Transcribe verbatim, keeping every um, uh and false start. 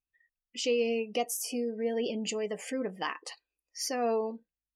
she gets to really enjoy the fruit of that. So